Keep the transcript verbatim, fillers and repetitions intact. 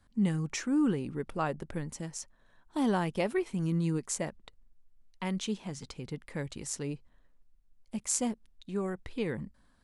"No, truly," replied the princess. "I like everything in you except—" and she hesitated courteously, "except your appearance."